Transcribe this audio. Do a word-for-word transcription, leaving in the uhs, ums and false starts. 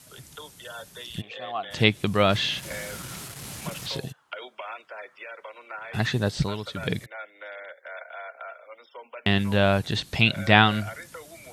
Take the brush. Let's see. Actually, that's a little too big. And uh, just paint down